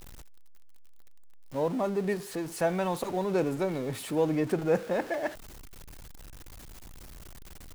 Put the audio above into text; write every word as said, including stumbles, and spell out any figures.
Normalde bir se- sen ben olsak onu deriz değil mi? Çuvalı getir de.